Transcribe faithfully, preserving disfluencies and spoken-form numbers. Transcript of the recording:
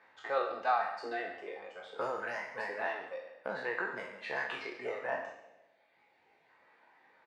Secontare, sicuramente. Oh, right, right, right. Oh, very good name. Shanky, yeah, right.